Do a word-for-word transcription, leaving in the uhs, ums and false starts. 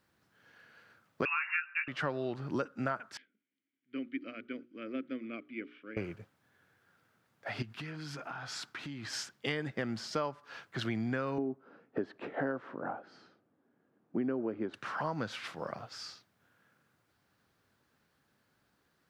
Let not be troubled. Let not don't be uh, don't uh, let them not be afraid. That he gives us peace in himself because we know his care for us. We know what he has promised for us.